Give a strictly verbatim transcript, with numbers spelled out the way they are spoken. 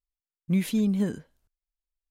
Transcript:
Nyfigenhed.